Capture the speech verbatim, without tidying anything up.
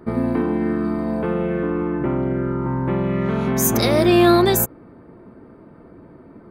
Steady on this